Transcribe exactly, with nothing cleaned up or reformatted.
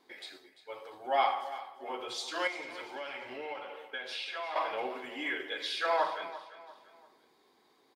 to it, but the rock or the streams of running water that sharpen over the years, that sharpen